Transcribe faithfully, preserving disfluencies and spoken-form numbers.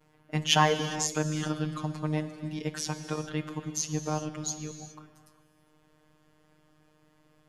Entscheidend ist bei mehreren Komponenten die exakte und reproduzierbare Dosierung.